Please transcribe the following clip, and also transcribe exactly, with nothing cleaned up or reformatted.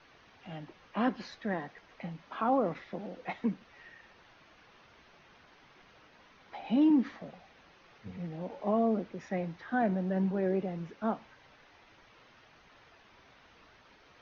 and abstract and powerful and painful, you know, all at the same time, and then where it ends up.